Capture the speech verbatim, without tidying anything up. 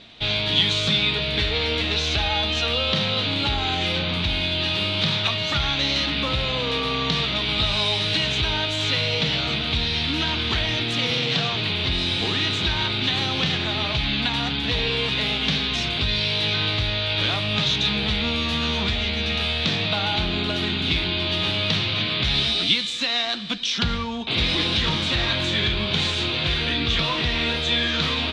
You see the baby signs of life. I'm frightened, but I'm lost. It's not said, not frantic. It's not now when I'm not late. I'm lost and ruined by loving you. It's sad but true. With your tattoos and your hairdo.